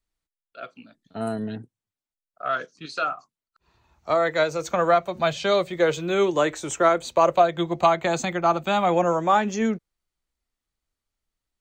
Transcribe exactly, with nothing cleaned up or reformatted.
Definitely. All right, man. All right. Peace out. All right, guys, that's going to wrap up my show. If you guys are new, like, subscribe, Spotify, Google Podcasts, Anchor dot f m. I want to remind you,